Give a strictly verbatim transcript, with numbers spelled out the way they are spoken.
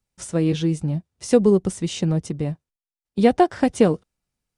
В своей жизни все было посвящено тебе. Я так хотел,